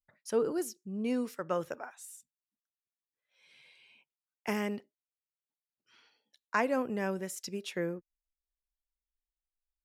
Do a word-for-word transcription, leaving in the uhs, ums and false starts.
So it was new for both of us. And I don't know this to be true.